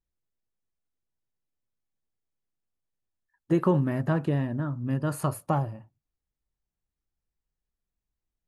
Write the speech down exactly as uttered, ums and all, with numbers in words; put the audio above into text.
देखो मैदा क्या है ना, मैदा सस्ता है।